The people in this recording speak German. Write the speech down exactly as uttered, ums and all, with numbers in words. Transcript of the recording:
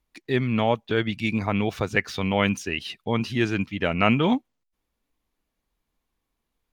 im Nordderby gegen Hannover sechsundneunzig. Und hier sind wieder Nando.